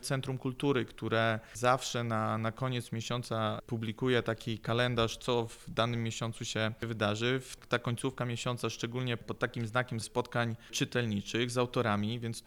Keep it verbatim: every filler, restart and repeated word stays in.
Centrum Kultury, które zawsze na, na koniec miesiąca publikuje taki kalendarz, co w danym miesiącu się wydarzy. Ta końcówka miesiąca, szczególnie pod takim znakiem spotkań czytelniczych z autorami, więc